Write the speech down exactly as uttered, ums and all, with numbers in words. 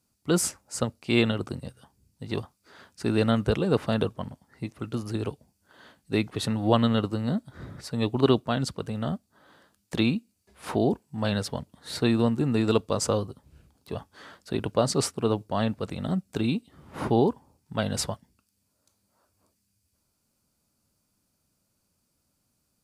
Plus some கேன்னு எடுத்துங்க இது ஓகேவா. ஸோ இது என்னென்னு தெரியல, இதை ஃபைண்ட் அவுட் பண்ணணும். ஈக்குவல் டு ஜீரோ, இது ஈக்குவேஷன் ஒன்னு எடுத்துங்க. ஸோ இங்கே கொடுத்துருக்க பாயிண்ட்ஸ் பார்த்தீங்கன்னா three four minus one. So இது வந்து இந்த இதில் பாஸ் ஆகுது ஓகேவா. So it bosses through the point பார்த்தீங்கன்னா த்ரீ ஃபோர் மைனஸ் ஒன்.